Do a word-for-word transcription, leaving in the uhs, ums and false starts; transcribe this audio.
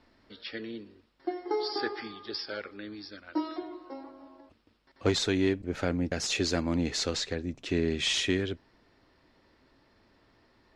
چنین سپید سر نمیزند. آقای سایه بفرمایید از چه زمانی احساس کردید که شعر